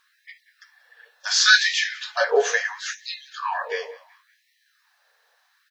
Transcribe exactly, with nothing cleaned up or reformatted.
The thirty-two I offer you three hour game.